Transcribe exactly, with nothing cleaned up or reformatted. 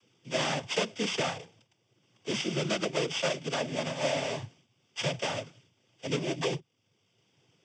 Now, check this out. This is another website that I want to uh, check out. And it will go